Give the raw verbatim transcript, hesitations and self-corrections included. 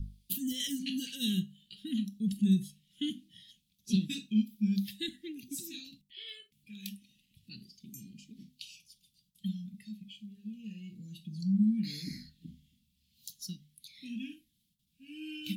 Upnüff. So. Upnüff. Geil. Warte, ich trinke mal einen Schluck. Oh, mein Kaffee ist schon wieder leer, ey. Oh, ich bin so müde. So.